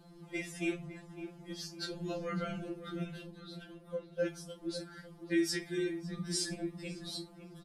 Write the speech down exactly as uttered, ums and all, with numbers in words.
This is too overwhelming to introduce new context was basically the same things.